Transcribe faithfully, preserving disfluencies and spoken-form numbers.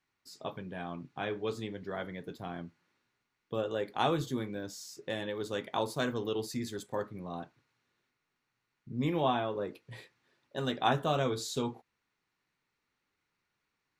up and down. I wasn't even driving at the time. But like I was doing this and it was like outside of a Little Caesars parking lot. Meanwhile, like and like I thought I was so cool.